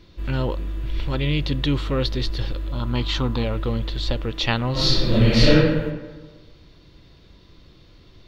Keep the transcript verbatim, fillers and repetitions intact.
Now, what you need to do first is to uh, make sure they are going to separate channels. Mixer.